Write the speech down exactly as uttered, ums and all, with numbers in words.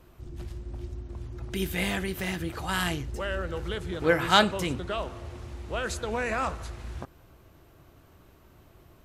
Be very, very quiet. Where in Oblivion We're are we hunting. To go? Where's the way out?